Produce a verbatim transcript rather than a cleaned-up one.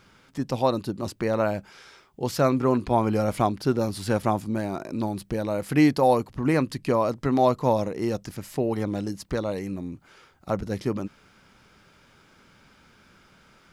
Att ha den typen av spelare. Och sen beroende på vad man vill göra i framtiden så ser jag framför mig någon spelare. För det är ju ett A I K-problem tycker jag. Ett problem A I K har är att det är för få gamla elitspelare inom arbetarklubben.